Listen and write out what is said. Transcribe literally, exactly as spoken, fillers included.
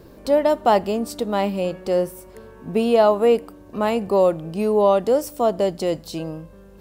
Stood up against my haters. Be awake, my God, give orders for the judging.